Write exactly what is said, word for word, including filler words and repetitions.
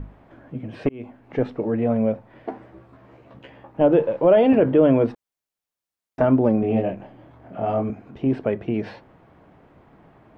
you can see just what we're dealing with. Now, the, what I ended up doing was assembling the unit um, piece by piece.